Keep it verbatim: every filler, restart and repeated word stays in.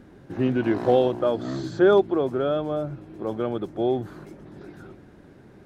Vindo de volta ao seu programa, Programa do Povo.